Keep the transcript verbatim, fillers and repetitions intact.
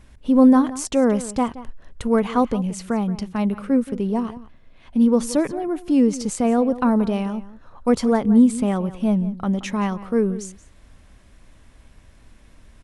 He will not stir a step toward helping his friend to find a crew for the yacht, and he will certainly refuse to sail with Armadale or to let me sail with him on the trial cruise.